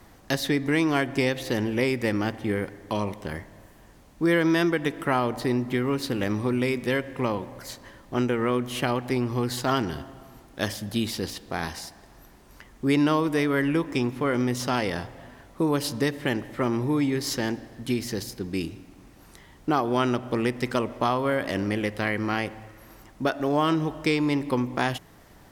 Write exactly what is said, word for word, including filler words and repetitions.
As we bring our gifts and lay them at your altar, we remember the crowds in Jerusalem who laid their cloaks on the road shouting, Hosanna, as Jesus passed. We know they were looking for a Messiah who was different from who you sent Jesus to be. Not one of political power and military might, but one who came in compassion